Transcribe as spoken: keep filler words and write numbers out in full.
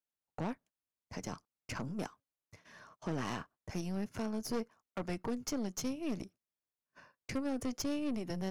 官，他叫程淼。后来啊，他因为犯了罪而被关进了监狱里。程淼在监狱里的那